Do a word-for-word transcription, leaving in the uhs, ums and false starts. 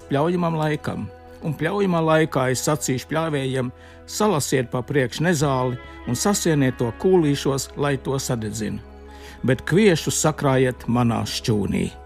pļaujamam laikam, un pļaujamā laikā es sacīšu pļāvējiem, salasiet pa priekš nezāli un sasieniet to kūlīšos, lai to sadedzina, bet kviešus sakrājiet manā šķūnī.